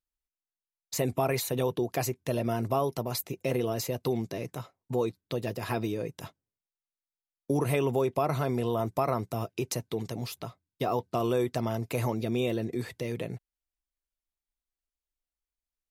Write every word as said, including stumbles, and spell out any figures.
Sen parissa joutuu käsittelemään valtavasti erilaisia tunteita, voittoja ja häviöitä. Urheilu voi parhaimmillaan parantaa itsetuntemusta ja auttaa löytämään kehon ja mielen yhteyden.